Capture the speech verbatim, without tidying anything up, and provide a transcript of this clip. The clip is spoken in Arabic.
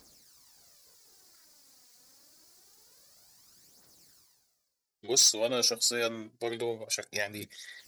بص، وانا شخصيا برضو عشان يعني